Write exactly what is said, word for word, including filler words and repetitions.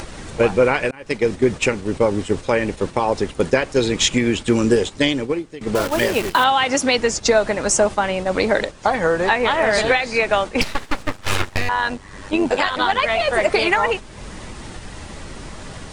But but I, and I think a good chunk of Republicans are playing it for politics, but that doesn't excuse doing this. Dana, what do you think about Matthew? You, oh, I just made this joke, and it was so funny, and nobody heard it. I heard it. I heard, I heard it. it. Greg giggled. um, you can count on Greg for a giggle. Okay, you know what he...